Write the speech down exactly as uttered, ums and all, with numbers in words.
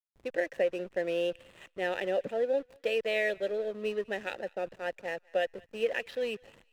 super exciting for me. Now, I know it probably won't stay there, little me with my hot mess on podcast, but to see it actually